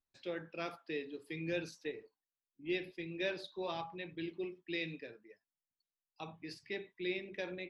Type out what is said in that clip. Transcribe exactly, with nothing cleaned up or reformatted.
और ट्रफ थे, जो फिंगर्स थे, ये फिंगर्स को आपने बिल्कुल प्लेन कर दिया। अब इसके प्लेन करने